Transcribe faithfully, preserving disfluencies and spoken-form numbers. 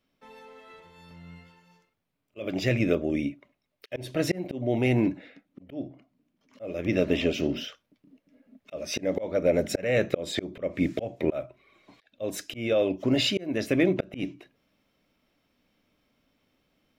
L'Evangeli d'avui ens presenta un moment dur a la vida de Jesús. A la sinagoga de Natzaret, al seu propi poble, els qui el coneixien des de ben petit,